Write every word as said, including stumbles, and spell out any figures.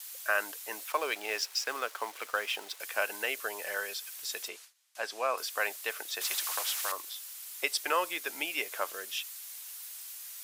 and in following years similar conflagrations occurred in neighbouring areas of the city, as well as spreading to different cities across France. It's been argued that media coverage